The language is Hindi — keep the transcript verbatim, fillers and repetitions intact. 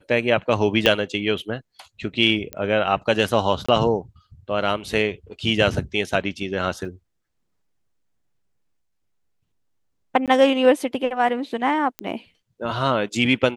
है कि आपका हो भी जाना चाहिए उसमें, क्योंकि अगर आपका जैसा हौसला हो तो आराम से की जा सकती हैं सारी चीजें हासिल। पन्नागर यूनिवर्सिटी के बारे में सुना है आपने? हाँ, जीबी पंत